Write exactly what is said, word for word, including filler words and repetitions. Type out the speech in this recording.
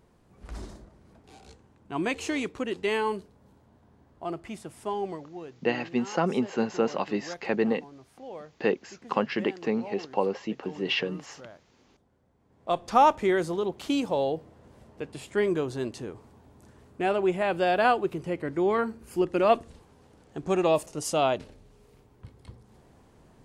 Now make sure you put it down on a piece of foam or wood. There have been some instances of his cabinet picks contradicting his policy positions. Up top here is a little keyhole that the string goes into. Now that we have that out, we can take our door, flip it up, and put it off to the side.